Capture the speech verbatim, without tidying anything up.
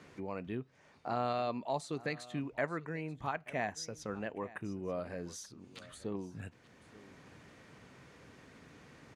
you want to do. Um, also, thanks to Evergreen Podcasts. That's our network who uh, has so